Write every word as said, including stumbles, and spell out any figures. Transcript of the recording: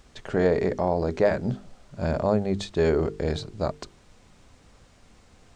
to create it all again, uh, all you need to do is that